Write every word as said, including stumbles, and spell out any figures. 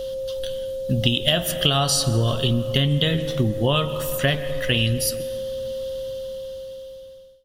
The F-class were intended to work freight trains.